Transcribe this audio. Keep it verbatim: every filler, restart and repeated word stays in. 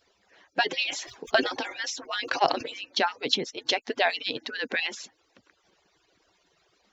But there is a notorious one called Amazing Gel, which is injected directly into the breast.